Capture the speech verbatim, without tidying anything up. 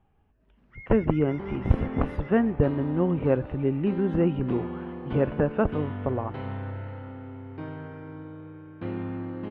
Tadyant-is tban-d amennuɣ gar tlelli d uzaglu, gar tafat d ṭṭlam.